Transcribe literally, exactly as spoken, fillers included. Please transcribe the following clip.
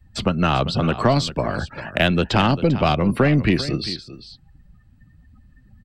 knobs on the crossbar and the top and bottom frame pieces.